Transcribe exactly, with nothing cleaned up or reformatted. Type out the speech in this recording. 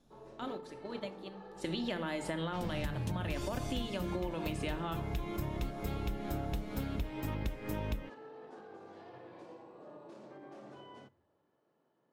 Aluksi kuitenkin se viialaisen laulajan Maria Portillo'n kuulumisia ha.